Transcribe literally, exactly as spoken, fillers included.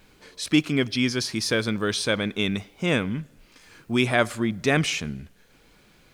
Speaking of Jesus, he says in verse seven, in him we have redemption